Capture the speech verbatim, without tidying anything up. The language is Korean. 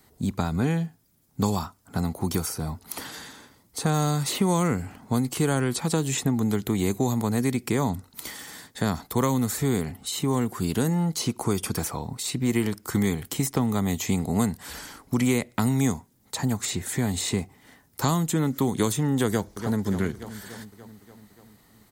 이 밤을 너와 라는 곡이었어요. 자, 시월 원키라를 찾아주시는 분들도 예고 한번 해드릴게요. 자, 돌아오는 수요일 시월 구일은 지코의 초대석, 십일일 금요일 키스던감의 주인공은 우리의 악뮤 찬혁씨, 수연씨. 다음 주는 또 여심저격 하는 분들